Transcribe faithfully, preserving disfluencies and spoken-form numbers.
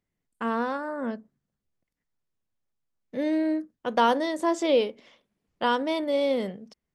아, 음, 아, 나는 사실 라멘은